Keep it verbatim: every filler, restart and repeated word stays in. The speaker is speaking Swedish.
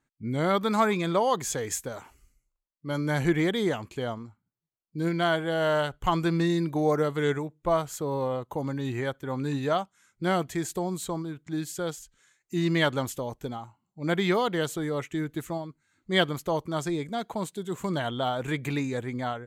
Nöden har ingen lag, sägs det. Men hur är det egentligen? Nu när pandemin går över Europa så kommer nyheter om nya nödtillstånd som utlyses i medlemsstaterna. Och när det gör det så görs det utifrån medlemsstaternas egna konstitutionella regleringar